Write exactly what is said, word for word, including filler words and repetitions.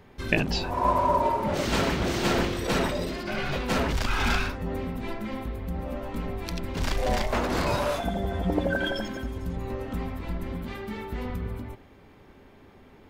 Vent.